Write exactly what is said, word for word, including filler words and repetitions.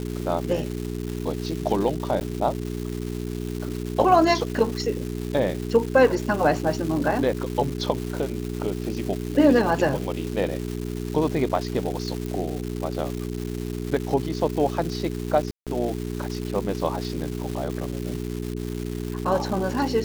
그 다음에 네. 뭐였지? 골롱카였나? 그 코로네? 엄청... 그 혹시 네. 족발 비슷한 거 말씀하시는 건가요? 네, 그 엄청 큰 그 돼지고기 네네 맞아요. 덩어리. 네네. 그것도 되게 맛있게 먹었었고 맞아. 근데 거기서도 한식까지도 같이 겸해서 하시는 건가요? 그러면은? 아 저는 사실